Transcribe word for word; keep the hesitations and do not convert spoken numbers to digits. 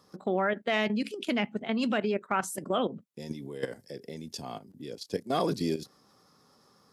core, then you can connect with anybody across the globe. Anywhere, at any time. Yes. Technology is